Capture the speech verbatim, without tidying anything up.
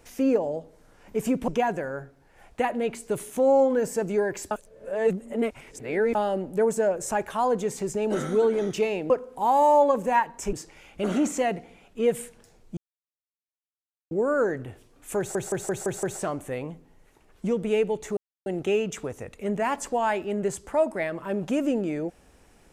feel, if you put together, that makes the fullness of your experience. Um, there was a psychologist, his name was William James, put all of that together, and he said, if you word for, for, for, for, for something, you'll be able to engage with it. And that's why in this program, I'm giving you